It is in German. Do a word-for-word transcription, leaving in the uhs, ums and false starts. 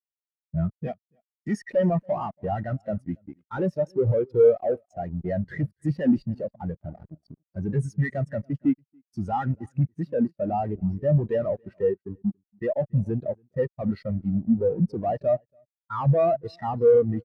Ja. Ja. Disclaimer vorab, ja, ganz, ganz wichtig. Alles, was wir heute aufzeigen werden, trifft sicherlich nicht auf alle Verlage zu. Also das ist mir ganz, ganz wichtig zu sagen, es gibt sicherlich Verlage, die sehr modern aufgestellt sind, die sehr offen sind, auch Self-Publishern gegenüber und so weiter. Aber ich habe mich